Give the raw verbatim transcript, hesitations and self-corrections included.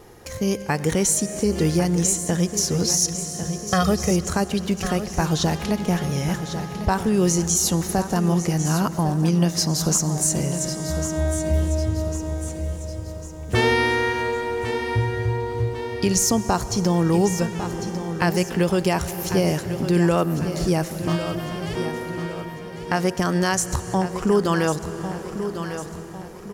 Créé à Grécité de Yannis Ritsos, un recueil traduit du grec par Jacques Lacarrière, paru aux éditions Fata Morgana en mille neuf cent soixante-seize. Ils sont partis dans l'aube, avec le regard fier de l'homme qui a faim, avec un astre enclos dans leur